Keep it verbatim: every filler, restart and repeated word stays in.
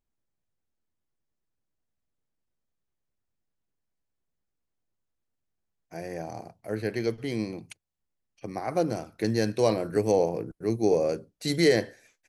哎呀，而且这个病很麻烦的，跟腱断了之后，如果即便